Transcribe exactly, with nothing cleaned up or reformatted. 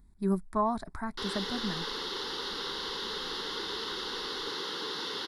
You have bought a practice at Budman.